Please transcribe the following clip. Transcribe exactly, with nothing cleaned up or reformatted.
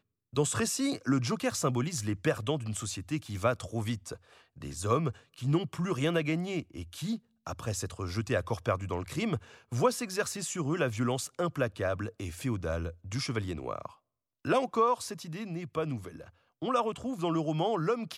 Dans ce récit, le Joker symbolise les perdants d'une société qui va trop vite. Des hommes qui n'ont plus rien à gagner et qui, après s'être jetés à corps perdu dans le crime, voient s'exercer sur eux la violence implacable et féodale du Chevalier Noir. Là encore, cette idée n'est pas nouvelle. On la retrouve dans le roman L'homme qui